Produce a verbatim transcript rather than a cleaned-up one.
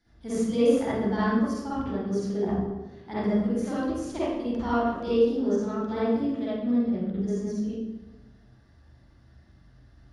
His place at the Bank of Scotland was filled up, and the quixotic step he thought of taking was not likely to recommend him to business people.